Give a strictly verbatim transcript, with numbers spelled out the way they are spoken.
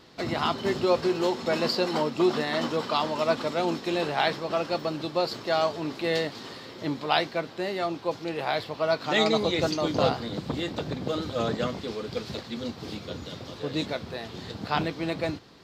यहाँ पे जो अभी लोग पहले से मौजूद हैं, जो काम वगैरह कर रहे हैं, उनके लिए रिहाइश वगैरह का बंदोबस्त क्या उनके एम्प्लॉय करते हैं या उनको अपनी रिहाइश वगैरह खाना खुद करना होता है? नहीं है, ये तकरीबन यहाँ के वर्कर तकरीबन खुद ही करते हैं खुद ही करते हैं खाने पीने का